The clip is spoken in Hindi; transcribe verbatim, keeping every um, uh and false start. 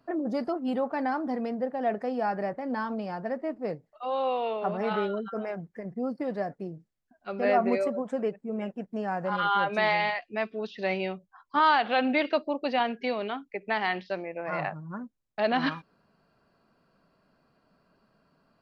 पर मुझे तो हीरो का नाम धर्मेंद्र का लड़का ही याद रहता है, नाम नहीं याद रहते फिर। ओ अभय हाँ। देओल तो मैं कंफ्यूज ही हो जाती। चलो अबे अब मुझसे देओल। पूछो, देखती हूँ मैं कितनी याद है मेरे को हाँ हर चीजें। मैं मैं पूछ रही हूँ। हाँ रणबीर कपूर को जानती हो ना, कितना हैंडसम हीरो है हाँ यार। हाँ है ना। हाँ।